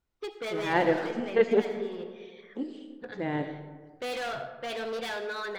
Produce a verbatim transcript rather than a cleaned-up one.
Depende de la Claro. presencia, sí. Claro. Pero pero mira, no,